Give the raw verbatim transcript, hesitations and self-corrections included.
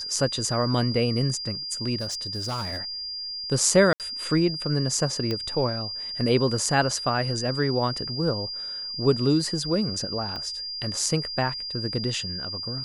such as our mundane instincts lead us to desire. The seraph, freed from the necessity of toil, and able to satisfy his every want at will, would lose his wings at last, and sink back to the condition of a grub.